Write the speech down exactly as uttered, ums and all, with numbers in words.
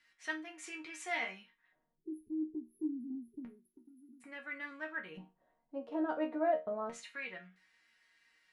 Something seemed to say, "He's never known liberty, and cannot regret a lost freedom."